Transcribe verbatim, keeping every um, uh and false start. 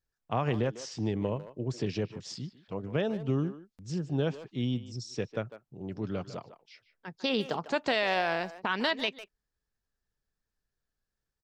Arts et lettres cinéma au cégep aussi. Donc, vingt-deux, dix-neuf et dix-sept ans au niveau de leurs âges. OK. Donc, toi, tu en as de l'expérience.